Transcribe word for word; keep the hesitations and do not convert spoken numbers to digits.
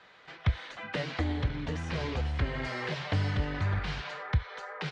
then end this whole affair.